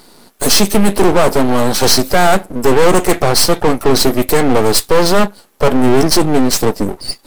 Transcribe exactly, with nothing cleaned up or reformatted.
Així que m'he trobat amb la necessitat de veure què passa quan classifiquem la despesa per nivells administratius.